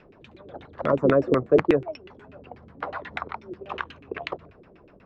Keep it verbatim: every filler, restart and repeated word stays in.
That's a nice one. Thank you.